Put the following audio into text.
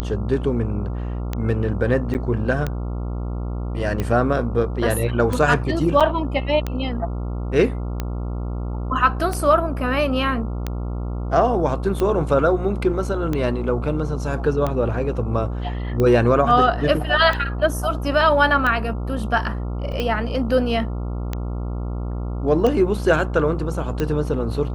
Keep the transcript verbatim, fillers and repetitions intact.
اتشدته من من البنات دي كلها، يعني فاهمة ب... يعني بس لو صاحب وحاطين كتير. صورهم كمان يعني ايه وحاطين صورهم كمان يعني اه وحاطين صورهم، فلو ممكن مثلا يعني لو كان مثلا صاحب كذا واحدة ولا حاجة، طب ما يعني ولا واحدة اه شدته. افرض انا حطيت صورتي بقى وانا ما عجبتوش بقى، يعني ايه الدنيا؟ والله بصي، حتى لو انت مثلا حطيتي مثلا صورة